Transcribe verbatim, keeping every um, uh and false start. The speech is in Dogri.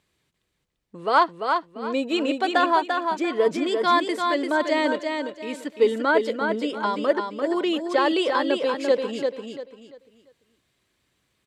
वाह वाह, मिगी निं पता हा जे रजनीकांत इस फिल्मा च हैन। इस फिल्मा च उं'दी आमद पूरी चाल्ली अनअपेक्षत ही।